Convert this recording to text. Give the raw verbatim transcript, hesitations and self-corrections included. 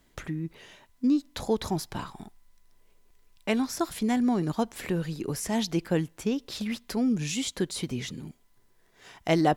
plus, ni trop transparent. Elle en sort finalement une robe fleurie au sage décolleté qui lui tombe juste au-dessus des genoux. Elle la